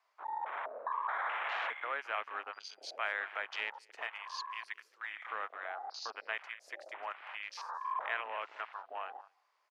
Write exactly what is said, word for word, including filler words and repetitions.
The noise algorithm is inspired by James Tenney's Music three program for the nineteen sixty-one piece Analog Number One.